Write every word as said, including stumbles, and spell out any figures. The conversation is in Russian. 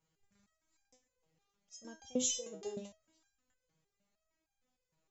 смотрящая вдаль